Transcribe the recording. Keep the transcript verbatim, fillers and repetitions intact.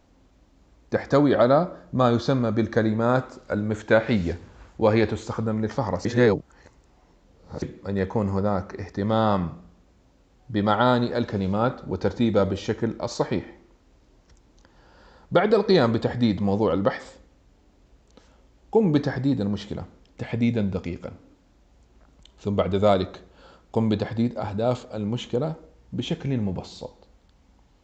تحتوي على ما يسمى بالكلمات المفتاحية، وهي تستخدم للفهرس. أن يكون هناك اهتمام بمعاني الكلمات وترتيبها بالشكل الصحيح. بعد القيام بتحديد موضوع البحث، قم بتحديد المشكلة تحديدا دقيقا، ثم بعد ذلك قم بتحديد أهداف المشكلة بشكل مبسط.